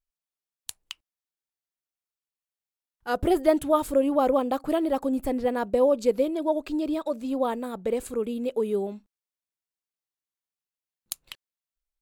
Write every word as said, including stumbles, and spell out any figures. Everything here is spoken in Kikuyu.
President wa bururi wa Rwanda kwiranira kunyitanira na mbeu njethi niguo gukinyeria uthii wa na mbere bururi-ini uyu.